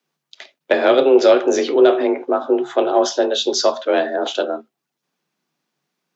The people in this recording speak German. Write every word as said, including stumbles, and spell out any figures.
Behörden sollten sich unabhängig machen von ausländischen Softwareherstellern.